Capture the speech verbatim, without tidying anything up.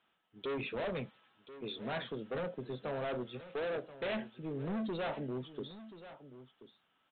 Dois jovens, dois machos brancos estão ao lado de fora, perto de muitos arbustos.